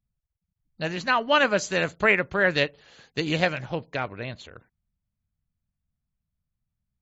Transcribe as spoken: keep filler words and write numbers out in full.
Now, there's not one of us that have prayed a prayer that, that you haven't hoped God would answer.